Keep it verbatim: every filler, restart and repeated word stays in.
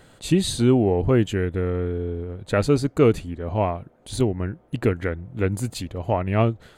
其实我会觉得，假设是个体的话，就是我们一个人人自己的话，你要